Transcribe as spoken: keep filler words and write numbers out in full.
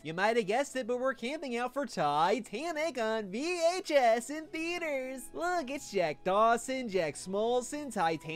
You might have guessed it, but we're camping out for Titanic on V H S in theaters. Look, it's Jack Dawson, Jack Smolson, Titanic.